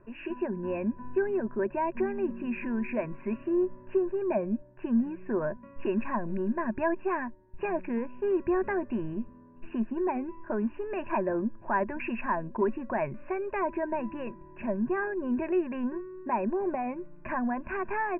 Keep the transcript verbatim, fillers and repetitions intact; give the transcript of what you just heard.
十九年，拥有国家专利技术软磁吸静音门、静音锁，全场明码标价，价格一标到底。洗衣门红星美凯龙华东市场国际馆三大专卖店诚邀您的莅临，买木门、扛完踏踏